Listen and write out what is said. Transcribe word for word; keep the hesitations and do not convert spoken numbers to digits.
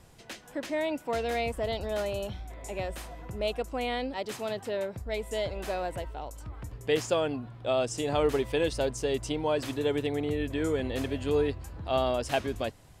Preparing for the race, I didn't really, I guess, make a plan. I just wanted to race it and go as I felt. Based on uh, seeing how everybody finished, I would say team-wise we did everything we needed to do, and individually uh, I was happy with my